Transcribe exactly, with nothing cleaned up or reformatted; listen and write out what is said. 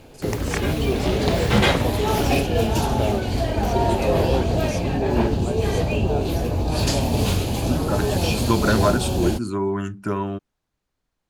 Cara, tinha que desdobrar várias coisas, ou então